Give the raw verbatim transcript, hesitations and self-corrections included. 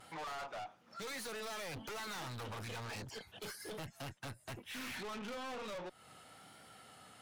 Io vi sto arrivare planando praticamente. Buongiorno.